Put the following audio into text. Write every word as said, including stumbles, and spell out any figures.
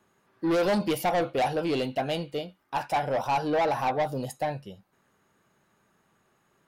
Luego empieza a golpearlo violentamente hasta arrojarlo a las aguas de un estanque.